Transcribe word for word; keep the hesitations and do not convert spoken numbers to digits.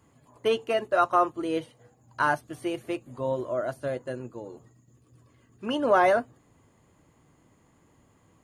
taken to accomplish a specific goal or a certain goal. Meanwhile,